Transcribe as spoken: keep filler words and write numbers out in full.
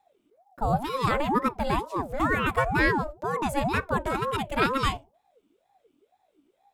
கோவில் அடைமுகத்துல எவ்வளவு அழகான உப்பு டிசைன்லாம் போட்டு அலங்கரிக்கிறாங்களே.